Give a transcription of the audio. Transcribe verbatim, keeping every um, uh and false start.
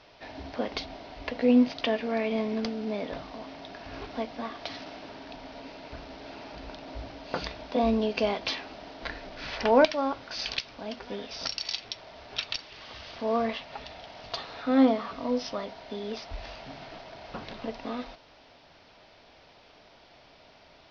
put the green stud right in the middle, like that. Then you get four blocks like these, four tiles like these, like that.